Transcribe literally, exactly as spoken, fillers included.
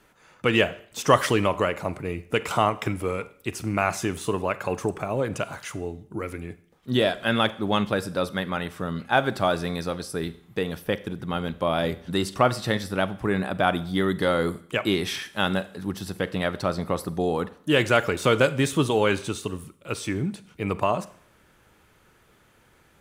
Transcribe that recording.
But yeah, structurally not great company that can't convert its massive sort of like cultural power into actual revenue. Yeah, and like the one place that does make money from advertising is obviously being affected at the moment by these privacy changes that Apple put in about a year ago-ish, yep. and that, which is affecting advertising across the board. Yeah, exactly. So that this was always just sort of assumed in the past.